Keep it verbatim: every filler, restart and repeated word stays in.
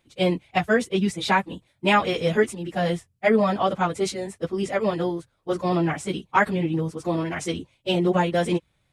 And at first, it used to shock me. Now it, it hurts me because everyone, all the politicians, the police, everyone knows what's going on in our city. Our community knows what's going on in our city, and nobody does anything.